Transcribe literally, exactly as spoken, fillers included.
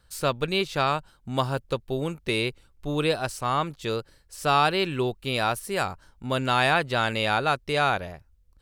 सभनें शा म्हत्तवपूर्ण ते पूरे असम च सारे लोकें आसेआ मनाया जाने आह्‌ला त्यहार ऐ।